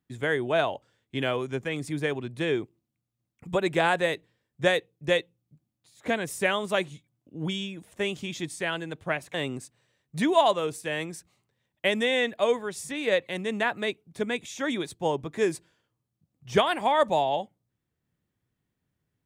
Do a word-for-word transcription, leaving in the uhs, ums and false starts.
very well, you know, the things he was able to do. But a guy that that that kind of sounds like we think he should sound in the press things, do all those things, and then oversee it, and then that make to make sure you explode. Because John Harbaugh